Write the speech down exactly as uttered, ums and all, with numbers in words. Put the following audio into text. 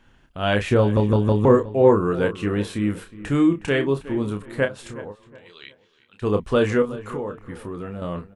I shall order that you receive two tablespoons of castor oil daily until the pleasure of the court be further known.